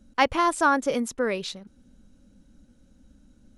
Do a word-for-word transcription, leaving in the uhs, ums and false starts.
I pass on to inspiration.